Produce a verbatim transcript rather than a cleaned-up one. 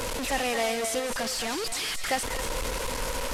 Mi carrera es educación.